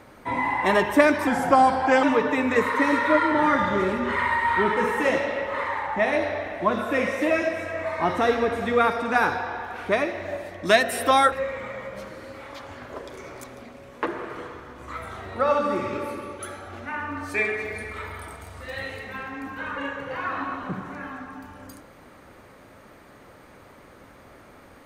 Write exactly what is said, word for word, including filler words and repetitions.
and attempt to stop them within this ten foot margin with a sit. Okay? Once they sit, I'll tell you what to do after that. Okay? Let's start. Rosie. Sit.